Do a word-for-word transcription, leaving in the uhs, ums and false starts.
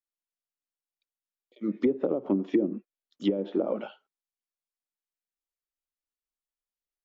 Empieza la función. Ya es la hora.